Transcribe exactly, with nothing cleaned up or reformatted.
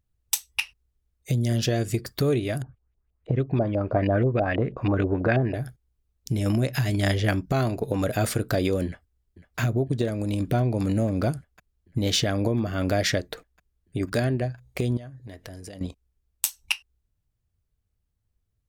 Enyanja ya Victoria erikumanywa nka Nalubaale omuri Buganda n'emwe aha nyanja mpango omuri Afrika yoona. Ahabw'okugira ngu ni mpango munonga neshangwa omu mahanga ashatu: Uganda, Kenya na Tanzania.